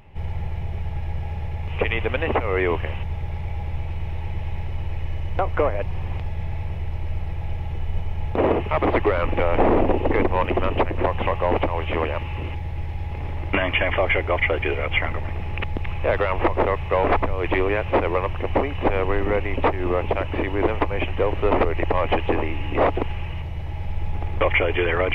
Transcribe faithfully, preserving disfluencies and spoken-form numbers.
Do you need a minute or are you okay? No, go ahead. Abbott to ground. Uh, good morning, Nanchang Foxtrot Golf Tower Julian. Nanchang Foxtrot Golf Tower Juliet, that's ground going. Yeah, ground Foxtrot Golf Tower Juliet, uh, run up complete. Uh, we're ready to uh, taxi with information Delta for a departure to the east. Golf Tower Juliet, roger.